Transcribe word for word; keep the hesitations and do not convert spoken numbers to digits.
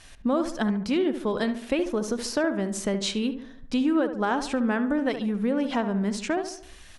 "Most undutiful and faithless of servants," said she, "do you at last remember that you really have a mistress?"